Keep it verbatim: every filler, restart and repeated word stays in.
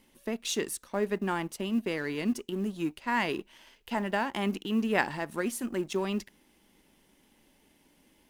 infectious COVID nineteen variant in the U K. Canada and India have recently joined